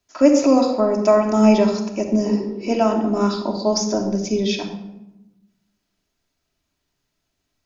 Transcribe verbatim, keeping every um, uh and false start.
Cuitlach war darnaireacht iad na hoileáin amach ó chósta na tíre seo.